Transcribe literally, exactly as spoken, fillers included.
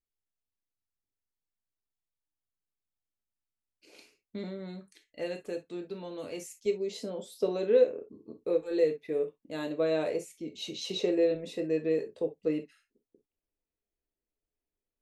Hımm. Evet, evet, duydum onu. Eski bu işin ustaları ö öyle yapıyor. Yani bayağı eski şi şişeleri mişeleri toplayıp